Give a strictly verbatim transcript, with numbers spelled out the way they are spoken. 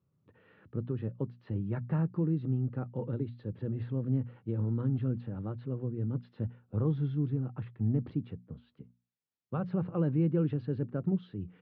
Protože otce jakákoliv zmínka o Elišce Přemyslovně, jeho manželce a Václavově matce rozzuřila až k nepříčetnosti. Václav ale věděl, že se zeptat musí,